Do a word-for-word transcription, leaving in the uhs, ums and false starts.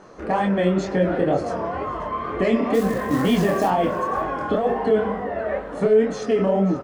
Kein Mensch könnte das denken in dieser Zeit. Trocken, Föhnstimmung.